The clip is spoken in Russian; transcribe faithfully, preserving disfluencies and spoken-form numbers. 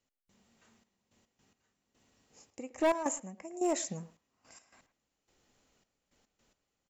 прекрасно, конечно